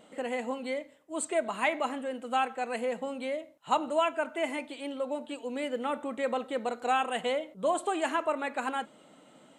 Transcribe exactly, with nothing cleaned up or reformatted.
देख रहे होंगे, उसके भाई बहन जो इंतजार कर रहे होंगे। हम दुआ करते हैं कि इन लोगों की उम्मीद न टूटे बल्कि बरकरार रहे। दोस्तों यहाँ पर मैं कहना